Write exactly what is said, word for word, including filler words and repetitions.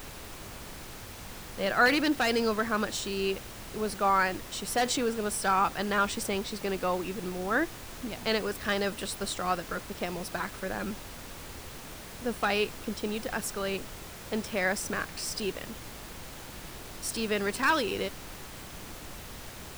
They had already been fighting over how much she was gone. She said she was going to stop, and now she's saying she's going to go even more. Yeah. And it was kind of just the straw that broke the camel's back for them. The fight continued to escalate, and Tara smacked Steven. Steven retaliated.